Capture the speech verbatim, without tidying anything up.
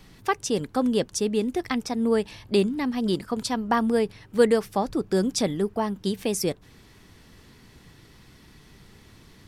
phát triển công nghiệp chế biến thức ăn chăn nuôi đến năm hai nghìn không trăm ba mươi vừa được Phó Thủ tướng Trần Lưu Quang ký phê duyệt.